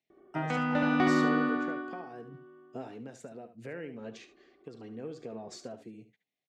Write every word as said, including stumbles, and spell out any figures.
Soul Trek Pod. Oh, I messed that up very much because my nose got all stuffy.